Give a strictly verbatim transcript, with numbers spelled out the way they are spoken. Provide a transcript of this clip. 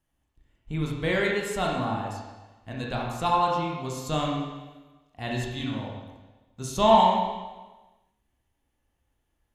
He was buried at sunrise, and the doxology was sung at his funeral. The song